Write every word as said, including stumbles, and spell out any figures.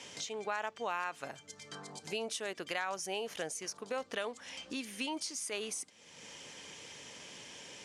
em Guarapuava, vinte e oito graus em Francisco Beltrão e vinte e seis